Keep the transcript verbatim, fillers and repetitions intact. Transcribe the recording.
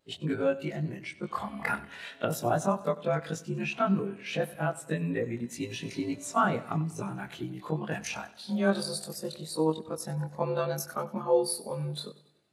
gehört, die ein Mensch bekommen kann. Das weiß auch Doktor Christine Standl, Chefärztin der Medizinischen Klinik zwei am Sana Klinikum Remscheid. Ja, das ist tatsächlich so. Die Patienten kommen dann ins Krankenhaus und